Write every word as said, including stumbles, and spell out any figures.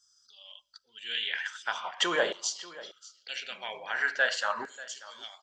呃，我觉得也还好，就愿意骑，就愿意骑。但是的话，我还是在想，如果在想啊，